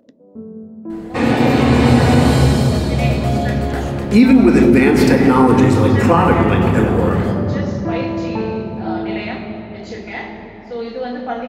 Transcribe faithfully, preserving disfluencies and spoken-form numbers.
Even with advanced technologies like product link at work,